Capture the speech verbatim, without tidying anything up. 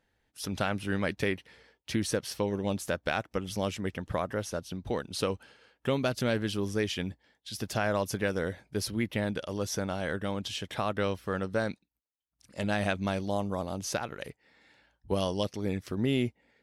sometimes we might take two steps forward, one step back, but as long as you're making progress, that's important. So going back to my visualization, just to tie it all together, this weekend, Alyssa and I are going to Chicago for an event, and I have my long run on Saturday. Well, luckily for me,